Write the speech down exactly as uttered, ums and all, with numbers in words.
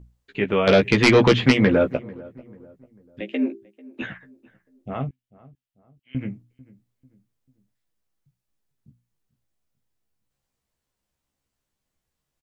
उसके द्वारा किसी को कुछ नहीं मिला था। लेकिन हाँ। हम्म,